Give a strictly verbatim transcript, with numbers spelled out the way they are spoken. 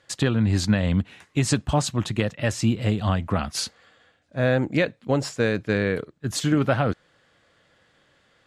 still in his name, is it possible to get S E A I grants? Um, yeah, once the, the... It's to do with the house.